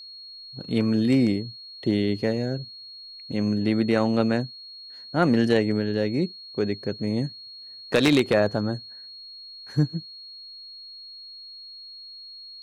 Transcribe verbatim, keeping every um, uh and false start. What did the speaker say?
इमली। ठीक है यार, इमली भी ले आऊंगा मैं। हाँ मिल जाएगी मिल जाएगी, कोई दिक्कत नहीं है। कल ही लेके आया था मैं।